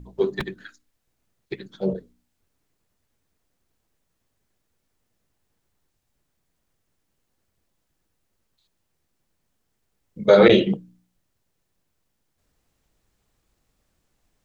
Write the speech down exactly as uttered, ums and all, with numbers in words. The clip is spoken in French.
au télétravail. Bah oui,